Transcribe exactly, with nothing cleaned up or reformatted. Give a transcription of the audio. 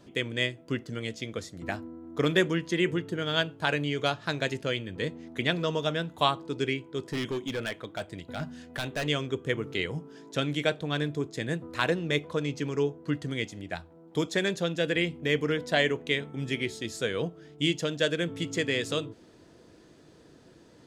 때문에 불투명해진 것입니다. 그런데 물질이 불투명한 다른 이유가 한 가지 더 있는데 그냥 넘어가면 과학도들이 또 들고 일어날 것 같으니까 간단히 언급해 볼게요. 전기가 통하는 도체는 다른 메커니즘으로 불투명해집니다. 도체는 전자들이 내부를 자유롭게 움직일 수 있어요. 이 전자들은 빛에 대해선